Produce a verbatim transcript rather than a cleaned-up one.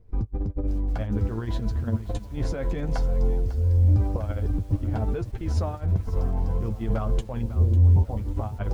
and the duration is currently twenty seconds, but if you have this piece on, you'll be about twenty point five